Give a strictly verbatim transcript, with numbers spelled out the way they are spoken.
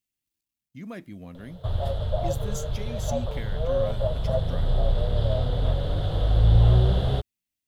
You might be wondering, is this J C character a, a truck driver?